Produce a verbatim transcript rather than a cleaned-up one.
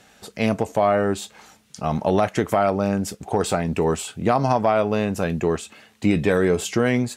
amplifiers, um, electric violins. Of course, I endorse Yamaha violins. I endorse D'Addario strings.